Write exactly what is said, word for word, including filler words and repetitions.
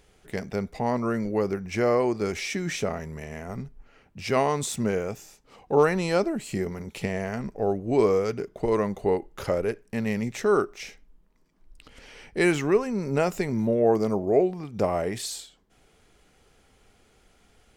Then pondering whether Joe the shoeshine man, John Smith, or any other human can or would, quote-unquote, cut it in any church. It is really nothing more than a roll of the dice